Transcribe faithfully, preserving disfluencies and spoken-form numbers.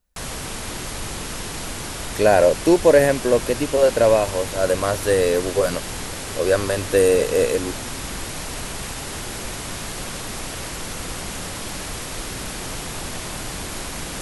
Claro, tú, por ejemplo, ¿qué tipo de trabajos, además de, bueno, obviamente, eh, el-